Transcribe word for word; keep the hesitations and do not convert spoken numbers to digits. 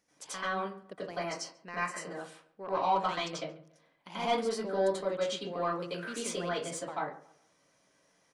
Town, the plant, Maximus were all behind him. Ahead was a goal toward which he bore with increasing lightness of heart.